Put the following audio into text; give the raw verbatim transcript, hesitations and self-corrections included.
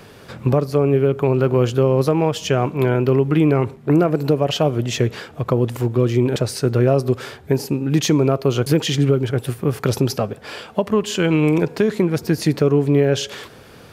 Bardzo niewielką odległość do Zamościa, do Lublina, nawet do Warszawy dzisiaj około dwóch godzin czas dojazdu, więc liczymy na to, że zwiększyć liczbę mieszkańców w Krasnymstawie. Oprócz tych inwestycji to również